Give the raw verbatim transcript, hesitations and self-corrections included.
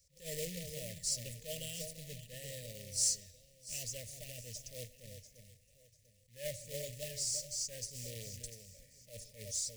Their own hearts and have gone after the Baals, as their fathers taught them. Therefore thus says the Lord of hosts.